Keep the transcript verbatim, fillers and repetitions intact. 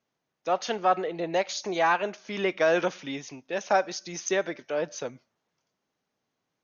Dorthin werden in den nächsten Jahren viele Gelder fließen, deshalb ist dies sehr bedeutsam.